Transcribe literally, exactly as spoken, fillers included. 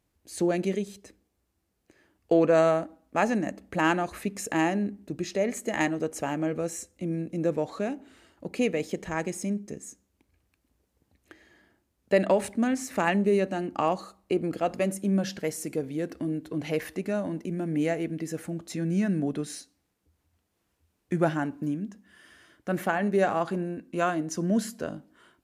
so ein Gericht. Oder, weiß ich nicht, plan auch fix ein, du bestellst dir ein- oder zweimal was in, in der Woche. Okay, welche Tage sind es? Denn oftmals fallen wir ja dann auch, eben gerade wenn es immer stressiger wird und, und heftiger und immer mehr eben dieser Funktionieren-Modus überhand nimmt, dann fallen wir auch in, ja, in so Muster.